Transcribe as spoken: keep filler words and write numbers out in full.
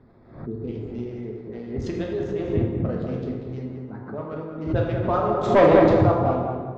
Esse grande exemplo para a gente aqui na Câmara e também para o Solete trabalho.